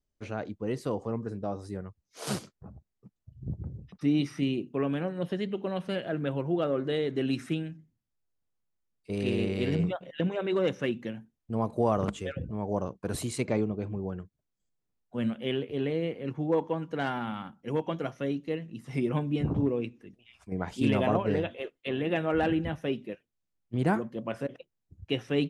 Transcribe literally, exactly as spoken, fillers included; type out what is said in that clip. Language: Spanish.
y por eso fueron presentados así, ¿o no? Sí, sí, por lo menos no sé si tú conoces al mejor jugador de, de Lee Sin, que él es, muy, Eh, él es muy amigo de Faker. no me acuerdo, che, no me acuerdo, pero sí sé que hay uno que es muy bueno. Bueno, él, él, es- él jugó contra, él jugó contra Faker y se dieron bien duro, ¿viste? Me Y le imagino, ganó, le aparte. ga- él, él le ganó la línea a Faker. Mira, Lo que pasa es que, que Faker